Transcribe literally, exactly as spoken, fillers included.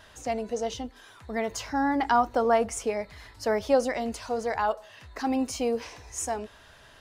Standing position. We're gonna turn out the legs here. So our heels are in, toes are out, coming to some